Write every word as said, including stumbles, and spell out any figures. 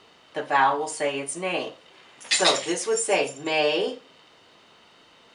The vowel will say its name. So this would say may,